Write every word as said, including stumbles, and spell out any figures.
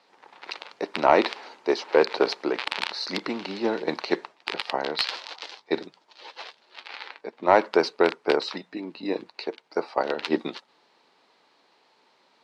At night they spread their sleeping gear and kept their fires hidden. At night they spread their sleeping gear and kept their fire hidden.